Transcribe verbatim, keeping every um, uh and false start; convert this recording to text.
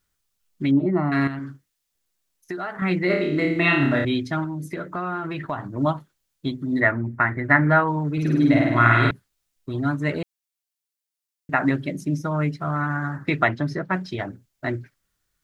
Mình nghĩ là sữa hay dễ bị lên men bởi vì trong sữa có vi khuẩn đúng không? Thì để một khoảng thời gian lâu, ví dụ như để ngoài ấy, thì nó dễ tạo điều kiện sinh sôi cho vi khuẩn trong sữa phát triển. Và